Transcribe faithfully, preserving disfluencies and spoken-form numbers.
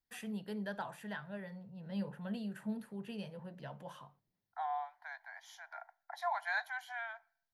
使你跟你的导师两个人你们有什么利益冲突，这一点就会比较不好。嗯，对对，是的，而且我觉得就是